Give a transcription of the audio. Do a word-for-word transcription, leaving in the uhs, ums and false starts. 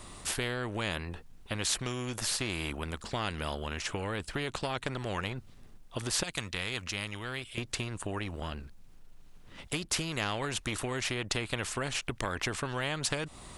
fair wind and a smooth sea when the Clonmel went ashore at three o'clock in the morning of the second day of January eighteen forty-one. Eighteen hours before she had taken a fresh departure from Ram's Head